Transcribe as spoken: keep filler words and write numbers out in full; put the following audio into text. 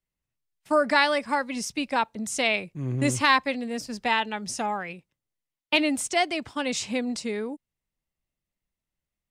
for a guy like Harvey to speak up and say, mm-hmm. this happened and this was bad and I'm sorry. And instead they punish him too.